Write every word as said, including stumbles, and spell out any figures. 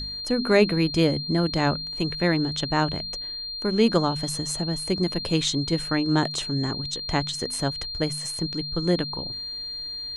Sir Gregory did, no doubt, think very much about it, for legal offices have a signification differing much from that which attaches itself to places simply political.